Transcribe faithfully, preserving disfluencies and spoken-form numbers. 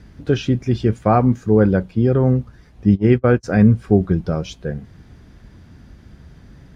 Unterschiedliche farbenfrohe Lackierung, die jeweils einen Vogel darstellen.